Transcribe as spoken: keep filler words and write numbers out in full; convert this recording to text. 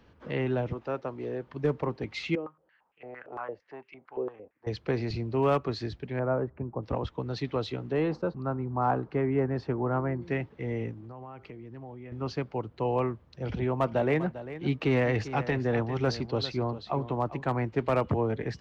eh, la ruta también de, de protección eh, a este tipo de, de especies. Sin duda, pues es primera vez que encontramos con una situación de estas, un animal que viene seguramente eh, no que viene moviéndose por todo el, el río Magdalena, Magdalena y que, y es, que atenderemos, atenderemos la situación, la situación automáticamente para poder